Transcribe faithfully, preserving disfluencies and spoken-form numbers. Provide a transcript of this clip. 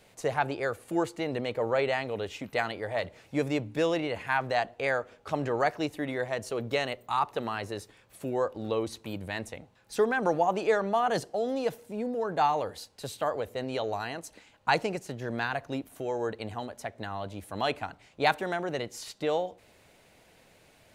to have the air forced in to make a right angle to shoot down at your head. You have the ability to have that air come directly through to your head, so again, it optimizes for low-speed venting. So remember, while the Armada is only a few more dollars to start with than the Alliance, I think it's a dramatic leap forward in helmet technology from Icon. You have to remember that it's still